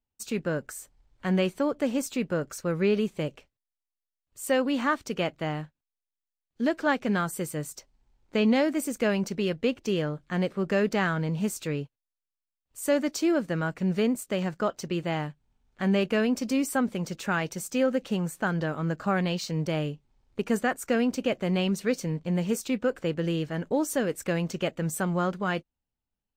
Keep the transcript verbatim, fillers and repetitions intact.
history books, and they thought the history books were really thick. So we have to get there. Look like a narcissist. They know this is going to be a big deal and it will go down in history. So the two of them are convinced they have got to be there, and they're going to do something to try to steal the king's thunder on the coronation day, because that's going to get their names written in the history book they believe, and also it's going to get them some worldwide